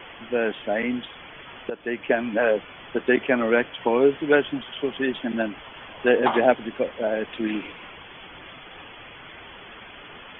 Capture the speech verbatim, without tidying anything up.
the signs that they can uh, that they can erect for the Residents Association, and they'd be happy to uh, to